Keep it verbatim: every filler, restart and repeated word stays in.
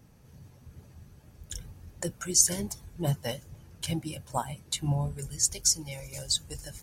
The present method can be applied to more realistic scenarios with the